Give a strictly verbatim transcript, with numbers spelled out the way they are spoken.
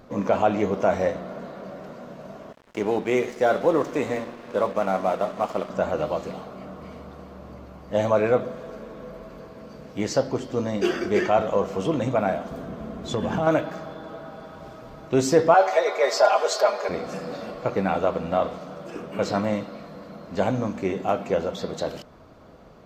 उनका हाल ये होता है कि वो बेइख्तियार बोल उठते हैं कि रब्बना मा खलक़्ता हाज़ा बातिला, ऐ हमारे रब, ये सब कुछ तूने बेकार और फजूल नहीं बनाया। सुबहानक, तो इससे पाक है कि ऐसा अबस काम करे। फ़क़िना अज़ाबन नार, बस हमें जहन्नुम के आग के अज़ाब से बचा ले।